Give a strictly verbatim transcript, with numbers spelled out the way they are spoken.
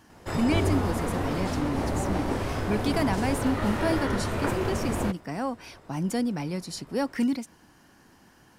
그늘진 곳에서 말려주는 게 좋습니다. 물기가 남아있으면 곰팡이가 더 쉽게 생길 수 있으니까요. 완전히 말려주시고요. 그늘에서